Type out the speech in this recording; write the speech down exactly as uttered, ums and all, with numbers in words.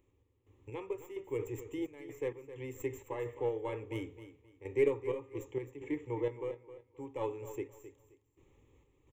Number sequence is T nine seven three six five four one B and date of birth is twenty-fifth November two thousand six.